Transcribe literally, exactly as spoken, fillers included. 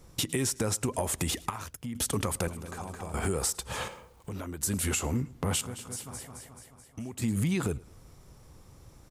ist, dass du auf dich Acht gibst und auf deinen Körper hörst. Und damit sind wir schon bei Schritt zwei. Motiviere